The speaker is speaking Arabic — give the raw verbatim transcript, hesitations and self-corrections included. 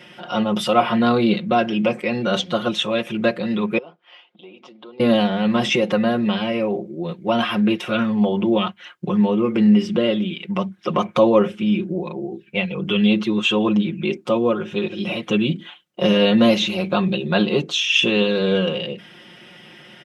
انا بصراحه ناوي بعد الباك اند اشتغل شويه في الباك اند وكده. لقيت الدنيا ماشيه تمام معايا و... و... وانا حبيت فعلا الموضوع. والموضوع بالنسبه لي بت... بتطور فيه و... و... يعني ودنيتي وشغلي بيتطور في في الحته دي. آه ماشي هكمل، ما لقيتش آه